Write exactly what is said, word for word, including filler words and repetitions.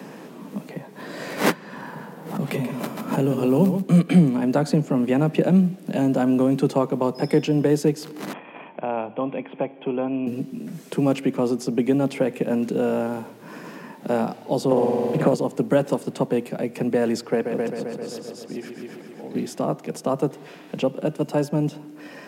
Okay. Okay. Hello, hello. I'm Daxin from Vienna P M, and I'm going to talk about packaging basics. Uh, don't expect to learn too much because it's a beginner track, and uh, uh, also because of the breadth of the topic, I can barely scrape it. We start, get started. A job advertisement.